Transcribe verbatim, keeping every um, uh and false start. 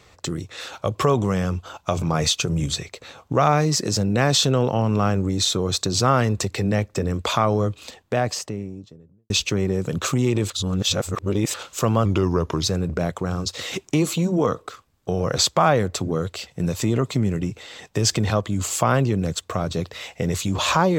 a program of Maestro Music. Rise is a national online resource designed to connect and empower backstage and administrative and creative from underrepresented backgrounds. If you work or aspire to work in the theater community, this can help you find your next project. And if you hire